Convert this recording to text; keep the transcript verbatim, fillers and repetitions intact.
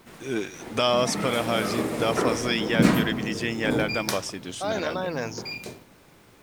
e, daha az para harcayıp daha fazla yer görebileceğin yerlerden bahsediyorsun Aynen herhalde. aynen.